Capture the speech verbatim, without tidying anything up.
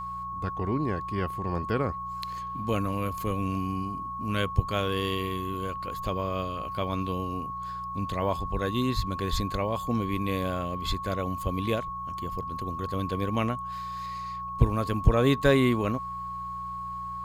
da Coruña, aquí a Formentera. Bueno, fue un, una época de... Estaba acabando un trabajo por allí, me quedé sin trabajo, me vine a visitar a un familiar, aquí a Formentera, concretamente a mi hermana, por una temporadita y bueno...